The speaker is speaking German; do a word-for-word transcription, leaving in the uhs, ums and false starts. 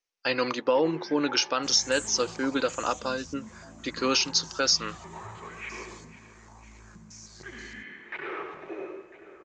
Ein um die Baumkrone gespanntes Netz soll Vögel davon abhalten, die Kirschen zu fressen.